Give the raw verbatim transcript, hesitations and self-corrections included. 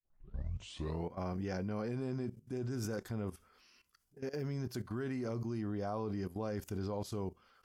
So, um, yeah, no, and, and it, it is that kind of, I mean, it's a gritty, ugly reality of life that is also